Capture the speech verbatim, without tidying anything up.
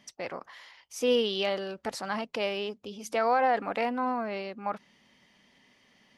Pero sí, y el personaje que di- dijiste ahora, el moreno, eh,